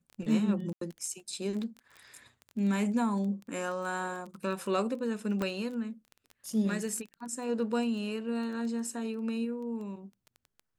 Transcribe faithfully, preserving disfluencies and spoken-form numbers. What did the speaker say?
né, Uhum. alguma coisa nesse sentido. Mas não, ela porque ela foi logo depois ela foi no banheiro, né, mas Sim. assim que ela saiu do banheiro, ela já saiu meio